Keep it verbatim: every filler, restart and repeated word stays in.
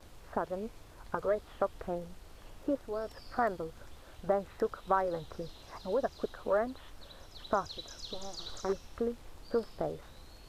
Suddenly, a great shock came. His words trembled, then shook violently, and with a quick wrench, started swiftly through space.